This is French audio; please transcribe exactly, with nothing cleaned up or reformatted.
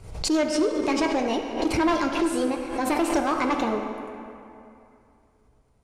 Kyoji est un japonais qui travaille en cuisine dans un restaurant à Macao.